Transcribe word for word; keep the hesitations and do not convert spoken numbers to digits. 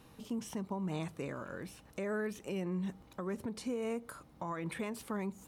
making simple math errors, errors in arithmetic or in transferring